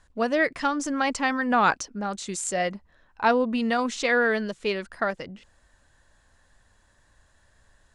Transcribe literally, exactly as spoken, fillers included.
"Whether it comes in my time or not," Malchus said, "I will be no sharer in the fate of Carthage."